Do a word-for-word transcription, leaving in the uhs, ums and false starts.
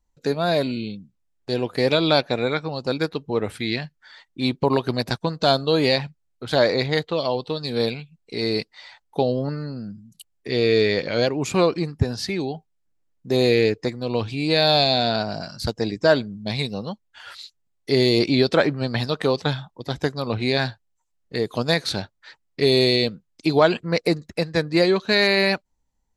tema del, de lo que era la carrera como tal de topografía y por lo que me estás contando ya es, o sea, es esto a otro nivel eh, con un, eh, a ver, uso intensivo de tecnología satelital, me imagino, ¿no? Eh, y otra, y me imagino que otras, otras tecnologías eh, conexas. Eh, igual me, en- entendía yo que